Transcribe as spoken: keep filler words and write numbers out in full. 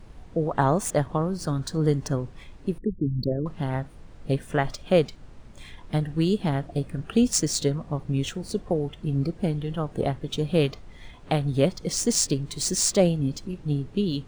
or else a horizontal lintel if the window have a flat head. And we have a complete system of mutual support independent of the aperture head, and yet assisting to sustain it if need be